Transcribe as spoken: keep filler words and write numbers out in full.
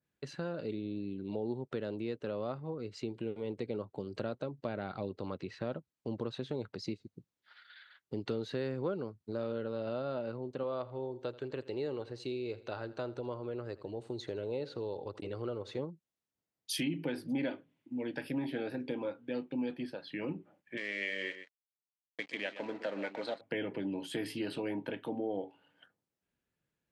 Esa, el modus operandi de trabajo es simplemente que nos contratan para automatizar un proceso en específico. Entonces, bueno, la verdad es un trabajo un tanto entretenido. No sé si estás al tanto más o menos de cómo funcionan eso o, o tienes una noción. Sí, pues mira, ahorita que mencionas el tema de automatización, eh, te quería comentar una cosa, pero pues no sé si eso entre como